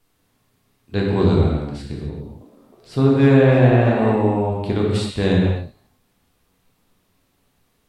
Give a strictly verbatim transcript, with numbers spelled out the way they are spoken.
レコードがあるんですけど、それで、あの、記録して、